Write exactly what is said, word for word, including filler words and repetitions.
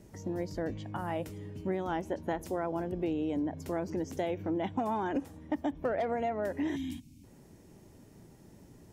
In research, I realized that that's where I wanted to be, and that's where I was going to stay from now on, forever and ever.